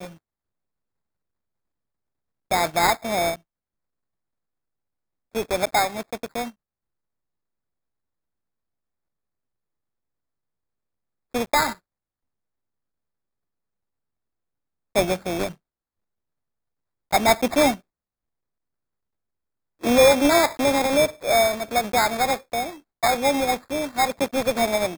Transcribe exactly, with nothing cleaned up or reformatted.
जायदाद है ठीक है बताने से कितने ठीक है सही है सही है करना कितने लोग ना अपने घर में मतलब जानवर रखते हैं और वो मोस्टली हर किसी के घर में मिलते हैं।